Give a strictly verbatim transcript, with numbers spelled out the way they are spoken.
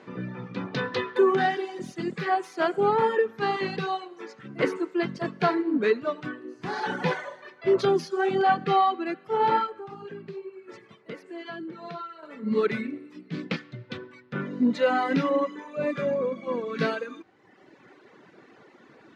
Tú eres el cazador feroz, es tu flecha tan veloz. Yo soy la pobre codorniz, esperando a morir. Ya no puedo volar.